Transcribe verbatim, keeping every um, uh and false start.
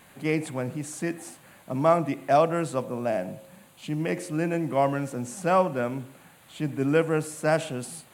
gates when he sits among the elders of the land. She makes linen garments and sells them. She delivers sashes